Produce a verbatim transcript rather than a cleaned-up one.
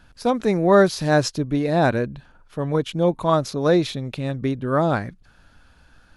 Something worse has to be added, from which no consolation can be derived.